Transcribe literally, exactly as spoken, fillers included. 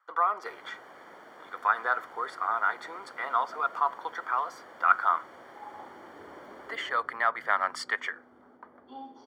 The Bronze Age. You can find that, of course, on iTunes and also at pop culture palace dot com. This show can now be found on Stitcher.